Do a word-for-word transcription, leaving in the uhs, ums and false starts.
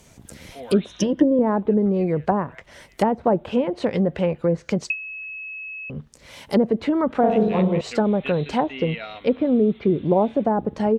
It's deep in the abdomen near your back. That's why cancer in the pancreas can start. And if a tumor presses on your stomach or intestine, it can lead to loss of appetite,